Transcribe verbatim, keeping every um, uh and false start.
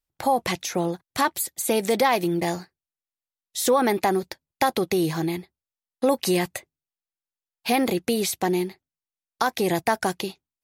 Paw Patrol, Pups Save the Diving Bell. Suomentanut Tatu Tiihonen. Lukijat Henri Piispanen, Akira Takaki,